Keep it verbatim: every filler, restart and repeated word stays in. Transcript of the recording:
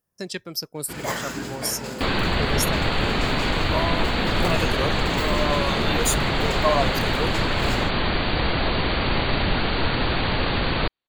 să începem să construim așa frumos povestea. Bună tuturor! Eu sunt Paul Alexandru.